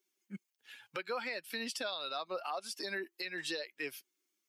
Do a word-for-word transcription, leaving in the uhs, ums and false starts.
But go ahead, finish telling it. I'll, I'll just inter- interject if